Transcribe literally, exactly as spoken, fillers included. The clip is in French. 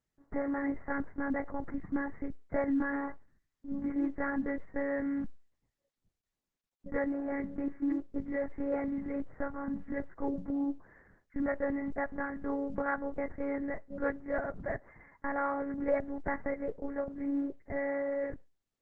tellement un sentiment d'accomplissement, c'est tellement grisant de se donner un défi et de le réaliser, de se rendre jusqu'au bout. Je me donne une tape dans le dos. Bravo Catherine, good job. Alors, je voulais vous partager aujourd'hui euh,